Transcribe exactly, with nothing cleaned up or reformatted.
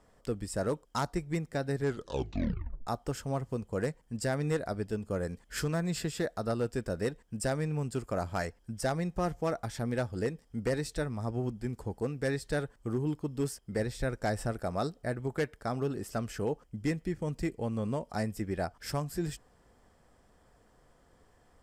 বিচারক আতিক বিন কাদেরের আত্মসমর্পণ করে জামিনের আবেদন করেন। শুনানি শেষে আদালতে তাদের জামিন মঞ্জুর করা হয়। জামিন পাওয়ার পর আসামিরা হলেন barrister Mahbubuddin Khokon, barrister Ruhul Kuddus, barrister Kaiser Kamal, advocate Kamrul Islam সহ বিএনপিপন্থী অন্যান্য আইনজীবীরা। সংশ্লিষ্ট